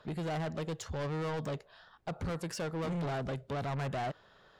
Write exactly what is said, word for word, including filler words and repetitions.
because I had like a twelve year old, like a perfect circle of blood, like blood on my bed.